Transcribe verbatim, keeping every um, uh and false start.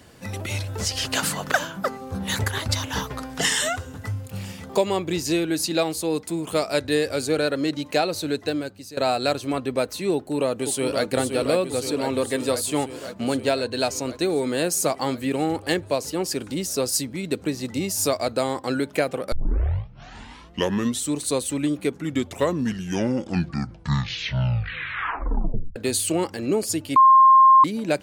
Comment briser le silence autour des horaires médicales? C'est le thème qui sera largement débattu au cours de ce grand dialogue. Selon l'Organisation mondiale de la santé, O M S, environ un patient sur dix subit des préjudices dans le cadre. La même source souligne que plus de trois millions de décès. Des soins non sécurisés. La